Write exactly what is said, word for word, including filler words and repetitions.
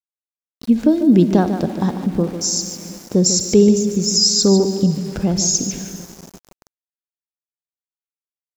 Even without the artworks, the space is so impressive.